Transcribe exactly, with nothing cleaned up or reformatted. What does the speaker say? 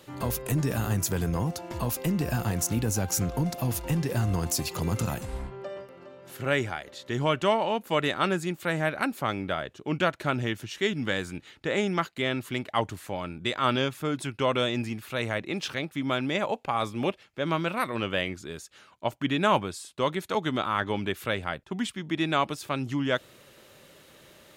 Auf N D R eins Welle Nord, auf N D R eins Niedersachsen und auf N D R neunzig Komma drei. Freiheit. Der holt da ab, wo der Anne sin Freiheit anfangen deit. Und dat kann heel verschieden wesen. Der ein macht gern flink Auto fahren. Der Anne fühlt sich dort in sin Freiheit inschränkt, wie man mehr oppassen muss, wenn man mit Rad unterwegs ist. Oft bei den Nabes. Da gibt auch immer Arge um die Freiheit. Zum Beispiel bei den Nabes von Julia